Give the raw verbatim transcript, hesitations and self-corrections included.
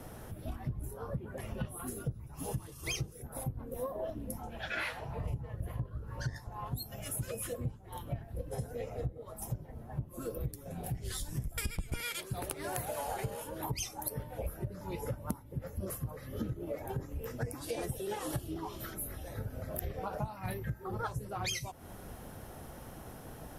他他还他到现在还没报。